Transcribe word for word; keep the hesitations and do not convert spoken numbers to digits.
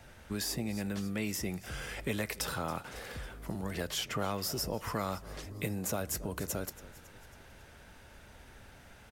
He was singing an amazing Elektra from Richard Strauss's opera in Salzburg. It's